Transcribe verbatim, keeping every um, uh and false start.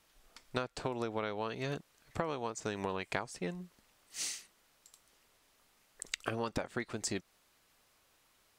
Not totally what I want yet. I probably want something more like Gaussian. I want that frequency